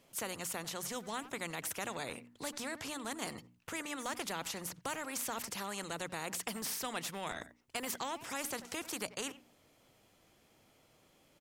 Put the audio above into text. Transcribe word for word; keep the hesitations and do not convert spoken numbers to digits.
Setting essentials you'll want for your next getaway, like European linen, premium luggage options, buttery soft Italian leather bags, and so much more. And is all priced at fifty to eighty